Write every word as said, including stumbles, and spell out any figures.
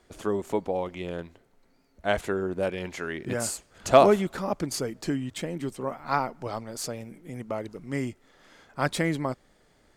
throw a football again after that injury. Yeah. It's tough. Well, you compensate, too. You change your throw. I, well, I'm not saying anybody but me. I changed my